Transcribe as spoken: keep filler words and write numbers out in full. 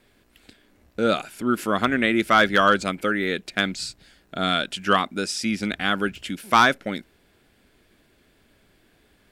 Ugh, threw for one hundred eighty-five yards on thirty-eight attempts uh, to drop the season average to five point